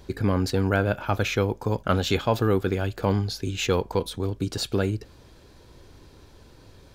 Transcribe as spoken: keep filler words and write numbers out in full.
Your commands in Revit have a shortcut, and as you hover over the icons, these shortcuts will be displayed.